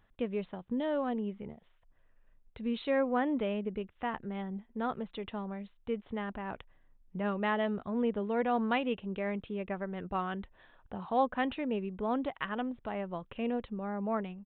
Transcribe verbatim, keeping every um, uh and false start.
Give yourself no uneasiness. To be sure, one day the big fat man, not Mister Chalmers, did snap out, "No, madam, only the Lord Almighty can guarantee a government bond. The whole country may be blown to atoms by a volcano tomorrow morning,